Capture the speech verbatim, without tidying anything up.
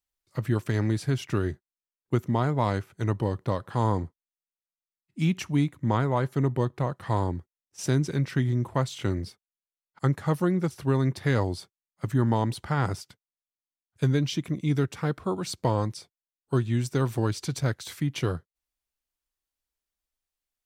of your family's history with my life in a book dot com. Each week, my life in a book dot com sends intriguing questions, uncovering the thrilling tales of your mom's past, and then she can either type her response or use their voice-to-text feature.